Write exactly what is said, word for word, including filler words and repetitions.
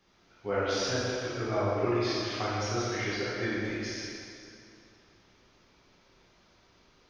were set to allow police to find suspicious activities.